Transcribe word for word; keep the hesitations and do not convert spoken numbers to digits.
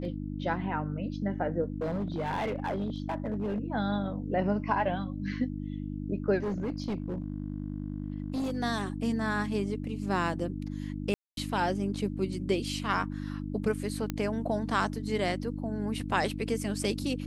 já realmente, né, fazer o plano diário, a gente está tendo reunião, levando carão e coisas do tipo. E na, e na rede privada, eles fazem tipo de deixar o professor ter um contato direto com os pais, porque assim, eu sei que